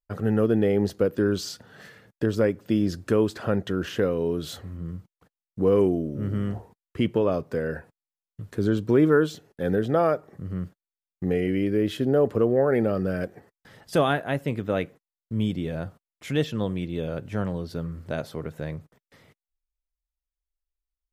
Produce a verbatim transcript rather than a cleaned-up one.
I'm not going to know the names, but there's there's like these ghost hunter shows. Mm-hmm. Whoa, mm-hmm. people out there, because there's believers and there's not. Mm-hmm. Maybe they should know. Put a warning on that. So I, I think of like media, traditional media, journalism, that sort of thing.